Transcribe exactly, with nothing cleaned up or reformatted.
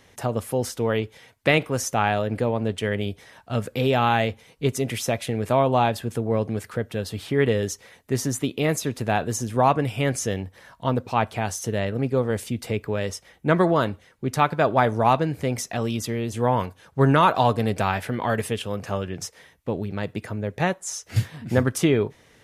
tell the full story, Bankless style, and go on the journey of A I, its intersection with our lives, with the world, and with crypto. So here it is. This is the answer to that. This is Robin Hanson on the podcast today. Let me go over a few takeaways. Number one, we talk about why Robin thinks Eliezer is wrong. We're not all going to die from artificial intelligence, but we might become their pets. Number two,